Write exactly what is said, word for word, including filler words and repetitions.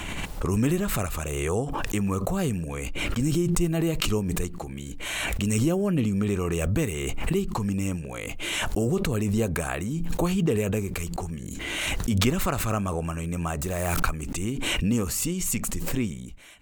Rumirira barabara iyo imwe kwa imwe nginyagia itena ria kilomita ikumi nginyagia wone riumiriro ria mbere ria ikumi na imwe ugutwarithia ngari kwa ihinda ria ndagika ikumi. Ingira barabara magomano-ini ma njira ya Kamiti niyo C sixty-three